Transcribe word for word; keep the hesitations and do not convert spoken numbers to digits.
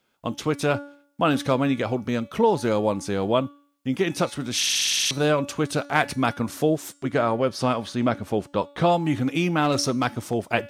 on Twitter. My name's Carl Main. You get hold of me on claw zero one zero one. You can get in touch with the sh there on Twitter at Mac and Forth. We got our website, obviously, mac and forth dot com. You can email us at mac and forth at